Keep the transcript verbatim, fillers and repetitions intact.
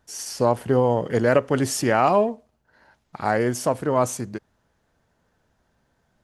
Sofre um... Ele era policial, aí ele sofre um acidente.